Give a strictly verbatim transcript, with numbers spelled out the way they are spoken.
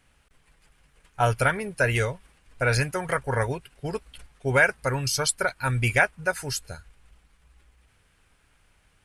El tram interior presenta un recorregut curt cobert per un sostre embigat de fusta.